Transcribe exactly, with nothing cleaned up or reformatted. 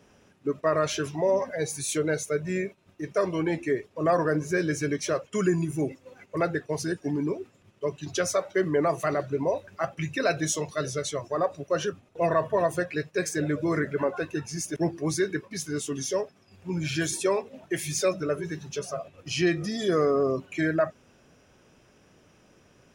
le parachèvement institutionnel, c'est-à-dire étant donné qu'on a organisé les élections à tous les niveaux, on a des conseillers communaux, donc Kinshasa peut maintenant valablement appliquer la décentralisation. Voilà pourquoi j'ai, en rapport avec les textes légaux réglementaires qui existent, proposé des pistes de solutions pour une gestion efficiente de la ville de Kinshasa. J'ai dit euh, que la